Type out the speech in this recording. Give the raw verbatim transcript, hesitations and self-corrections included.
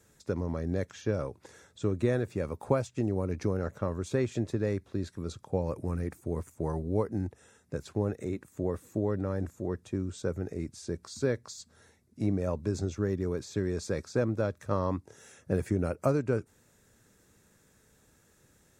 them on my next show. So again, if you have a question, you want to join our conversation today, please give us a call at one eight four four Wharton. That's one eight four four nine four two seven eight six six. Email businessradio at sirius x m dot com. And if you're not other... Do-